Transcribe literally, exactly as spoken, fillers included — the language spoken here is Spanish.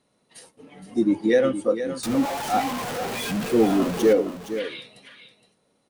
Dirigieron su atención a Goguryeo.